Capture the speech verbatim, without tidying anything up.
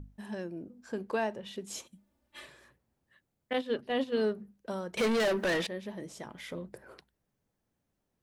很很怪的事情。但是但是呃，天气人本身是很享受的。